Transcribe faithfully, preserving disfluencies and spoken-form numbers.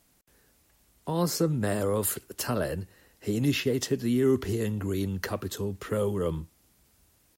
As the mayor of Tallinn, he initiated the European Green Capital Programme.